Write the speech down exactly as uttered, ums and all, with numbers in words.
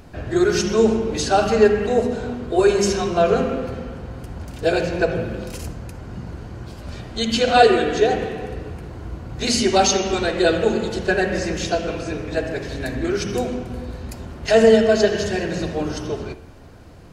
Görüştük, misafir ettik, o insanların davetinde bulunduk. İki ay önce D C Washington'a geldik, iki tane bizim ştatımızın milletvekiliyle görüştük. Teze yapacak işlerimizi konuştuk.